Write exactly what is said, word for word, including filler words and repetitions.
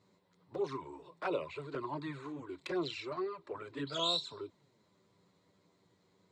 Bonjour, alors je vous donne rendez-vous le quinze juin pour le débat sur le